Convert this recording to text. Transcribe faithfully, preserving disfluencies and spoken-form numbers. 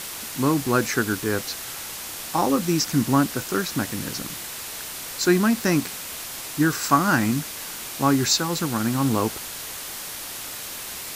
low blood sugar dips, all of these can blunt the thirst mechanism. So you might think you're fine while your cells are running on low